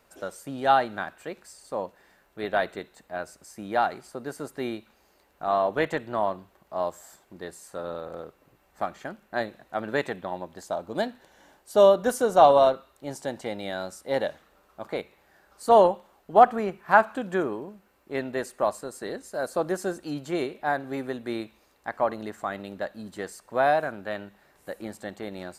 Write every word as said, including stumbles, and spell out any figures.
the C I matrix. So, we write it as C I. So, this is the uh, weighted norm of this uh, function, I, I mean weighted norm of this argument. So, this is our instantaneous error. Okay. So, what we have to do in this process is, uh, so this is E j and we will be accordingly finding the E j square and then the instantaneous